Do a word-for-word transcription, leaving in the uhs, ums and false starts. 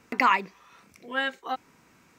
guide with uh,